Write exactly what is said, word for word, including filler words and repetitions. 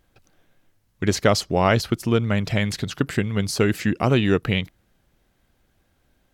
We discuss why Switzerland maintains conscription when so few other European